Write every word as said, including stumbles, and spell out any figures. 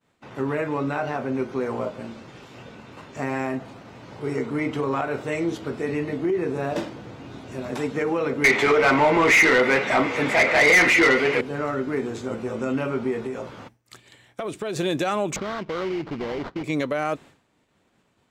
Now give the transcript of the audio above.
Iran will not have a nuclear weapon. And we agreed to a lot of things, but they didn't agree to that. And I think they will agree to it. I'm almost sure of it. I'm, in fact, I am sure of it. If they don't agree, there's no deal. There'll never be a deal. That was President Donald Trump earlier today speaking about